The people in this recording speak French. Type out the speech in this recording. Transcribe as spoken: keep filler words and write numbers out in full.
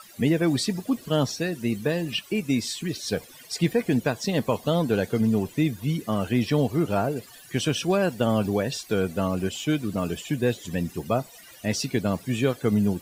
mais il y avait aussi beaucoup de Français, des Belges et des Suisses, ce qui fait qu'une partie importante de la communauté vit en région rurale, que ce soit dans l'ouest, dans le sud ou dans le sud-est du Manitoba, ainsi que dans plusieurs communautés